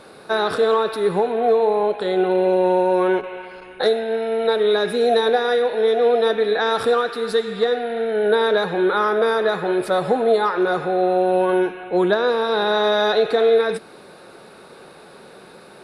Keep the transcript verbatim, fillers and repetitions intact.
بالآخرة هم يوقنون إن الذين لا يؤمنون بالآخرة زينا لهم أعمالهم فهم يعمهون أولئك الذين